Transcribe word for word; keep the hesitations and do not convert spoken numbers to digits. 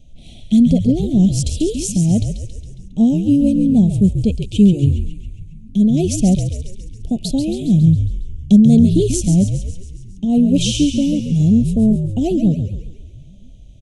And at last he said, "Are you in love with Dick Dewey?" And I said, "Perhaps I am." And then he said, "I wish you weren't then, for I won't."